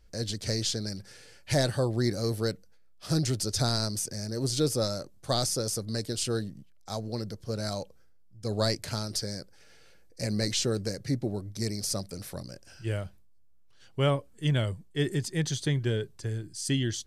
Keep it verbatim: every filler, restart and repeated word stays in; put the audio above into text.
education and had her read over it hundreds of times. And it was just a process of making sure I wanted to put out the right content and make sure that people were getting something from it. Yeah. Well, you know, it, it's interesting to to see your